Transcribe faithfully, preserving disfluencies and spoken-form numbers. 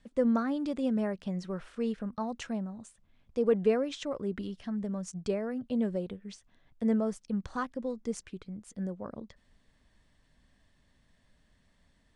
If the mind of the Americans were free from all trammels, they would very shortly become the most daring innovators and the most implacable disputants in the world.